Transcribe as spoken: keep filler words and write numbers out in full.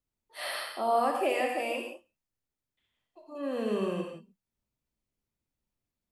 哦，OK OK，嗯。